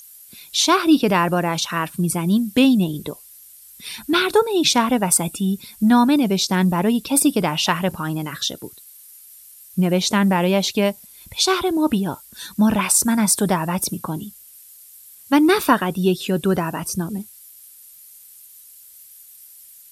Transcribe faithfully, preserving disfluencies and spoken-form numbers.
شهری که درباره‌اش حرف میزنیم بین این دو. مردم این شهر وسطی نامه نوشتن برای کسی که در شهر پایین نقشه بود. نوشتن برایش که به شهر ما بیا، ما رسما از تو دعوت میکنیم. و نه فقط یک یا دو دعوتنامه.